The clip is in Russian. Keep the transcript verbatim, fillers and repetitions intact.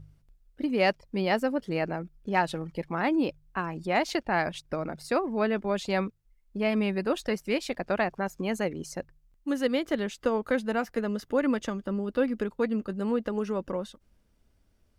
Привет, меня зовут Лена. Я живу в Германии, а я считаю, что на все воля Божья. Я имею в виду, что есть вещи, которые от нас не зависят. Мы заметили, что каждый раз, когда мы спорим о чем-то, мы в итоге приходим к одному и тому же вопросу.